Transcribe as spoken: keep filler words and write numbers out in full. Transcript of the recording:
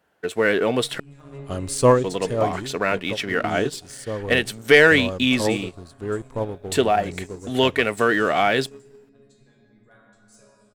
where it almost turns I'm sorry a little to box around each of your eyes, so, uh, and it's very uh, easy it very to like look and avert your eyes.